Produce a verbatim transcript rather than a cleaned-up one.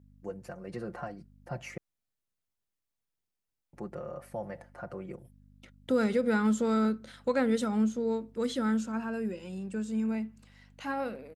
文章的，就是它它全部的 format 它都有。对，就比方说，我感觉小红书我喜欢刷它的原因，就是因为它